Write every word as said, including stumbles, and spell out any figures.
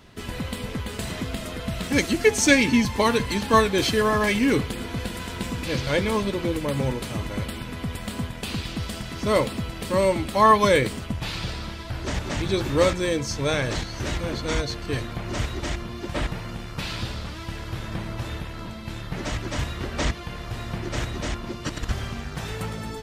Heck, you could say he's part of he's part of the Shirai Ryu. Yes, I know a little bit of my Mortal Kombat. So, from far away, he just runs in, slash, slash, slash, kick.